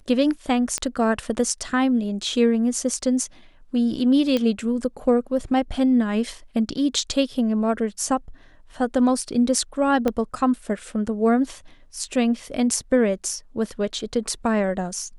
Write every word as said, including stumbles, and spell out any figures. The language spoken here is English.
Giving thanks to God for this timely and cheering assistance, we immediately drew the cork with my penknife, and each taking a moderate sup, felt the most indescribable comfort from the warmth, strength, and spirits with which it inspired us.